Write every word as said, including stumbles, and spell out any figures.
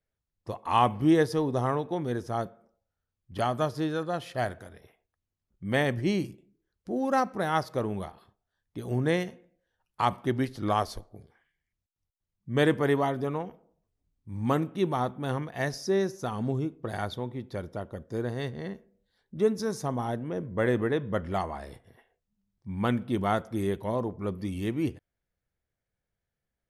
तो आप भी ऐसे उदाहरणों को मेरे साथ ज्यादा से ज्यादा शेयर करें। मैं भी पूरा प्रयास करूंगा कि उन्हें आपके बीच ला सकूं। मेरे परिवारजनों, मन की बात में हम ऐसे सामूहिक प्रयासों की चर्चा करते रहे हैं जिनसे समाज में बड़े बड़े बदलाव आए हैं। मन की बात की एक और उपलब्धि ये भी है